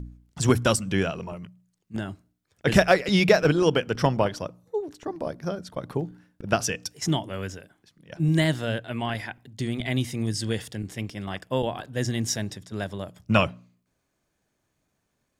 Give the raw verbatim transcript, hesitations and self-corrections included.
Zwift doesn't do that at the moment. No. Okay, I, you get a little bit, the Tron bike's like, oh, it's a Tron bike, that's quite cool. But that's it. It's not though, is it? Yeah. Never am I ha- doing anything with Zwift and thinking like, oh, there's an incentive to level up. No.